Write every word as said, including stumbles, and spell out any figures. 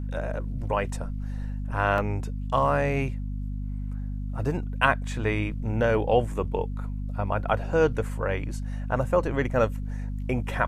uh, writer, and I I didn't actually know of the book. Um, I'd, I'd heard the phrase, and I felt it really kind of encapsulated